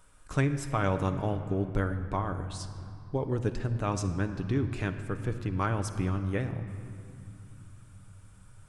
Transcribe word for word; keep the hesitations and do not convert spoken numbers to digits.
Claims filed on all gold-bearing bars. What were the ten thousand men to do camped for fifty miles beyond Yale?